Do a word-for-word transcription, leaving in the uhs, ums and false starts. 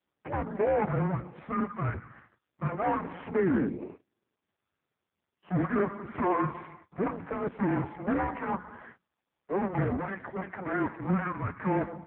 The Northern City, the one school. So we emphasize what this is, water, over a week, week and a half later they come